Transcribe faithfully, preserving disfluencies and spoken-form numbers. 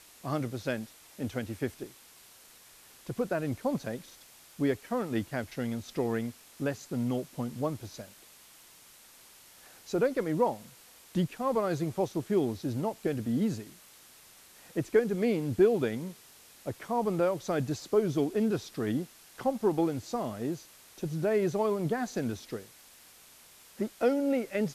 one hundred percent in twenty fifty. To put that in context, we are currently capturing and storing less than zero point one percent. So don't get me wrong, decarbonising fossil fuels is not going to be easy. It's going to mean building a carbon dioxide disposal industry comparable in size to today's oil and gas industry. The only entity